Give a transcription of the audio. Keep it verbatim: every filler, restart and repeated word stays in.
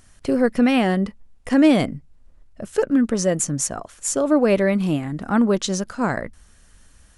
To her command, "Come in," a footman presents himself, silver waiter in hand, on which is a card.